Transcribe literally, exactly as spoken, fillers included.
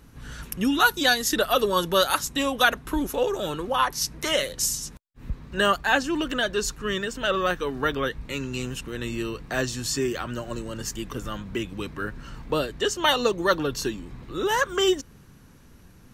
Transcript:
You lucky I didn't see the other ones, but I still got the proof. Hold on, watch this. Now, as you're looking at this screen, this might look like a regular in-game screen to you. As you see, I'm the only one to skip because I'm Big Whipper. But this might look regular to you. Let me